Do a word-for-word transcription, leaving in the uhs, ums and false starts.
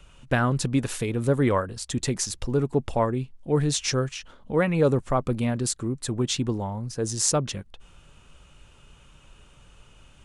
bound to be the fate of every artist who takes his political party or his church or any other propagandist group to which he belongs as his subject.